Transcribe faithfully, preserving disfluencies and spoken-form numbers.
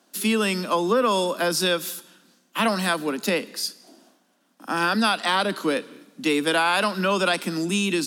feeling a little as if I don't have what it takes. I'm not adequate, David. I don't know that I can lead as